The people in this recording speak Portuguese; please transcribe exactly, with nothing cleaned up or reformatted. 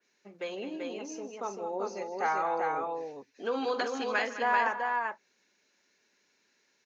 Bem, bem assim, assim famoso, famoso e tal. tal. No mundo, assim, no mundo mais, assim da, mais da